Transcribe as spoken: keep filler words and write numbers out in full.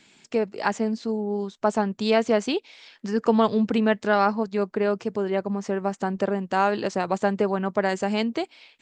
que hacen sus pasantías y así. Entonces, como un primer trabajo, yo creo que podría como ser bastante rentable, o sea, bastante bueno para esa gente.